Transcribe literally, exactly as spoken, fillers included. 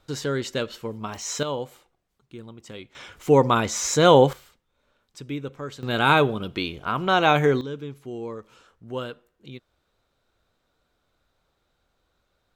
necessary steps for myself. Again, let me tell you, for myself to be the person that I want to be. I'm not out here living for what, you know,